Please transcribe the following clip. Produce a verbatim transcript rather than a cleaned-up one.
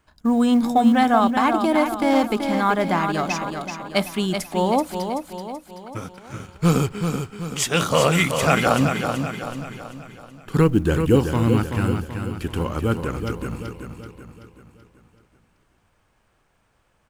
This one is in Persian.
رویین خمره را برگرفته به کنار دریا شد. عفریت گفت چه خواهی کردن؟ تو را به دریا خواهم افکند که تا ابد در آنجا بمانی.